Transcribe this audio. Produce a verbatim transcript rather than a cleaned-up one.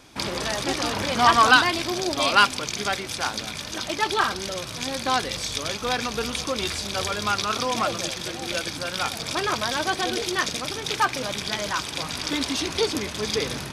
No, no, la, no, l'acqua è privatizzata. No, e da quando? Eh, da adesso. È il governo Berlusconi e il sindaco Alemanno a Roma hanno deciso di privatizzare l'acqua. Ma no, ma è una cosa allucinante. Ma come si fa a privatizzare l'acqua? venti centesimi e puoi bere.